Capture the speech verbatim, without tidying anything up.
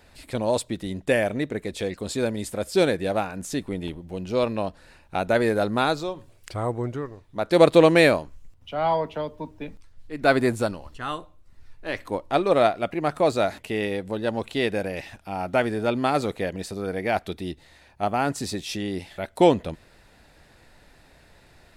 sono ospiti interni perché c'è il consiglio di amministrazione di Avanzi, quindi buongiorno a Davide Dalmaso. Ciao, buongiorno. Matteo Bartolomeo. Ciao, ciao a tutti. E Davide Zanoni. Ciao. Ecco, allora la prima cosa che vogliamo chiedere a Davide Dalmaso, che è amministratore delegato di Avanzi, se ci racconta